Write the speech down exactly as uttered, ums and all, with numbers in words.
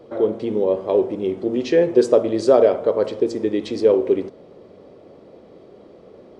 continuă a opiniei publice, destabilizarea capacității de decizie a autorității.